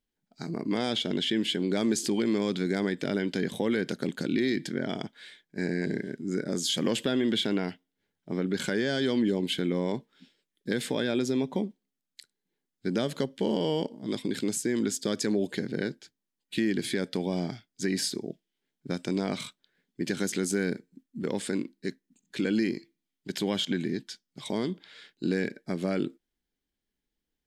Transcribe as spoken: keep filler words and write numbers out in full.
ממש, האנשים שהם גם מסורים מאוד, וגם הייתה להם את היכולת הכלכלית, וה, אז שלוש פעמים בשנה, אבל בחיי היום יום שלו, איפה היה לזה מקום? ודווקא פה אנחנו נכנסים לסיטואציה מורכבת, כי לפי התורה זה איסור, והתנ"ך מתייחס לזה באופן כללי, בצורה שלילית, נכון? אבל